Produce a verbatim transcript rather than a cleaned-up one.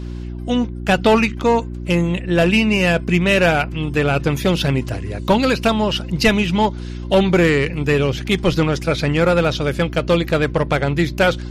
un católico en la línea primera de la atención sanitaria. Con él estamos ya mismo, hombre de los equipos de Nuestra Señora de la Asociación Católica de Propagandistas,